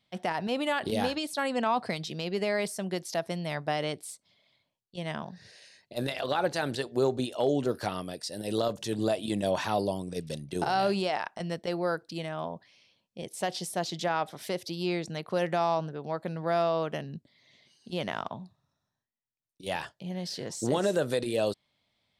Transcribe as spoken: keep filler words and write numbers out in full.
like that. Maybe not, yeah. maybe it's not even all cringy. Maybe there is some good stuff in there, but it's, you know. And they, a lot of times it will be older comics and they love to let you know how long they've been doing oh, it. Oh, yeah. And that they worked, you know, it's such and such a job for fifty years and they quit it all and they've been working the road and, you know. Yeah. And it's just. One it's, of the videos